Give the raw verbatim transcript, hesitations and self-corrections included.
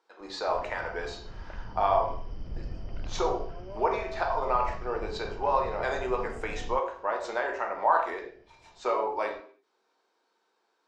sell cannabis. Um, so what do you tell an entrepreneur that says, well, you know, and then you look at Facebook, right? So now you're trying to market. So like,